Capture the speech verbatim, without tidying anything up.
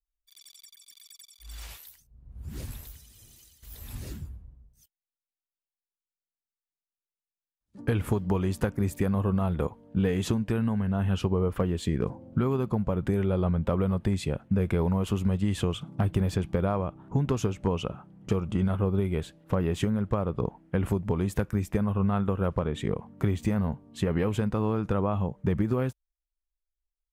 El futbolista Cristiano Ronaldo le hizo un tierno homenaje a su bebé fallecido, luego de compartir la lamentable noticia de que uno de sus mellizos, a quienes esperaba junto a su esposa, Georgina Rodríguez, falleció en el parto. El futbolista Cristiano Ronaldo reapareció. Cristiano se había ausentado del trabajo debido a esto.